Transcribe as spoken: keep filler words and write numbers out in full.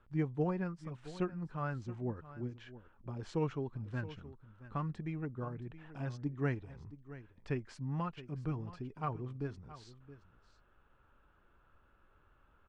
The avoidance of certain kinds of work which, by social convention, come to be regarded as degrading, takes much ability out of business.